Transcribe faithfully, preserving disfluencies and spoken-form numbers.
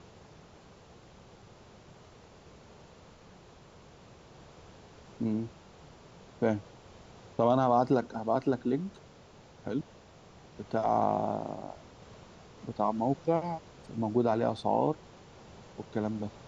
امم فاهم. طب انا هبعت لك هبعت لك لينك. حلو. بتاع بتاع موقع موجود عليه اسعار والكلام ده.